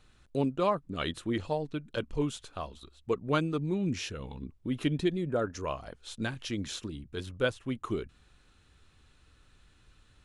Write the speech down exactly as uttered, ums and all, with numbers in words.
On dark nights, we halted at post houses, but when the moon shone, we continued our drive, snatching sleep as best we could.